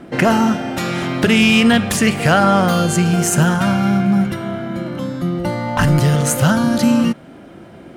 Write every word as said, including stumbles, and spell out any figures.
Ka prý nepřichází sám, anděl stáří.